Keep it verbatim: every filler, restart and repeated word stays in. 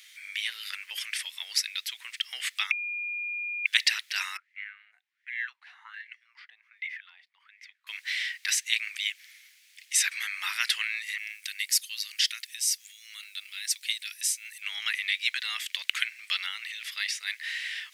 mehreren Wochen voraus in der Zukunft aufbauen. Wetterdaten, lokalen Umständen, die vielleicht noch hinzukommen, dass irgendwie, ich sag mal, Marathon in der nächstgrößeren Stadt ist, wo man dann weiß, okay, da ist ein enormer Energiebedarf, dort könnten Bananen hilfreich sein.